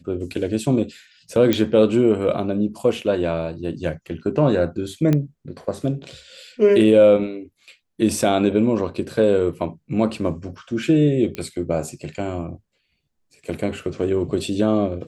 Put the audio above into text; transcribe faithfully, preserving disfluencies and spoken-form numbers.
peut évoquer la question, mais c'est vrai que j'ai perdu euh, un ami proche là il y a, il y a, il y a quelques temps, il y a deux semaines, deux, trois semaines. Et, Ouais. euh, et c'est un événement genre qui est très, euh, enfin, moi qui m'a beaucoup touché parce que bah, c'est quelqu'un, c'est quelqu'un que je côtoyais au quotidien. euh,